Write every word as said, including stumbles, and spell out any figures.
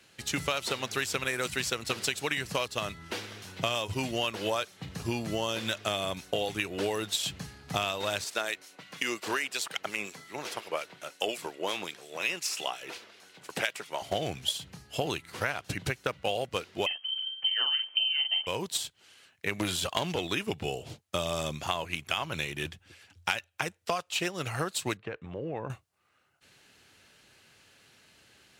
two five seven one three seven eight zero three seven seven six. What are your thoughts on uh, who won what, who won um, all the awards uh, last night? You agree? Just, I mean, you want to talk about an overwhelming landslide for Patrick Mahomes. Holy crap. He picked up all but what votes. It was unbelievable um, how he dominated. I, I thought Jalen Hurts would get more.